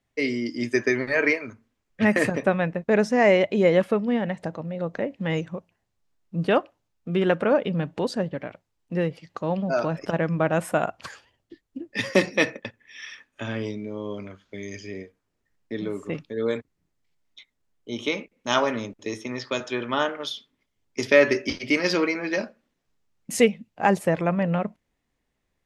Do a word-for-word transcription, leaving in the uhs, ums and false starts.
y, y te termina riendo. Exactamente. Pero o sea, ella- y ella fue muy honesta conmigo, ¿ok? Me dijo, yo vi la prueba y me puse a llorar. Yo dije, ¿cómo puedo Ay, estar embarazada? ay, no, no puede ser. Qué loco. Sí. Pero bueno. ¿Y qué? Ah, bueno, entonces tienes cuatro hermanos. Espérate, ¿y tienes sobrinos ya? Sí, al ser la menor.